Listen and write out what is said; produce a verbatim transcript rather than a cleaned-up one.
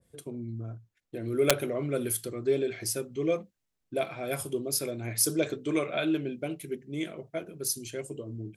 هم يعملوا لك العملة الافتراضية للحساب دولار، لا هياخدوا مثلا، هيحسب لك الدولار أقل من البنك بجنيه أو حاجة، بس مش هياخدوا عمولة.